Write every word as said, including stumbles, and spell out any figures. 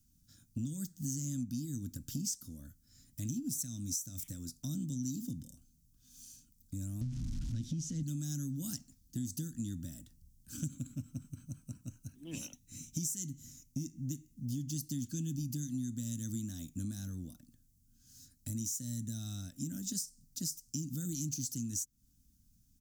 North Zambier with the Peace Corps, and he was telling me stuff that was unbelievable. You know, like he said, no matter what, there's dirt in your bed. Yeah. He said, "You're just there's going to be dirt in your bed every night, no matter what." And he said, uh, "You know, just just in, very interesting this."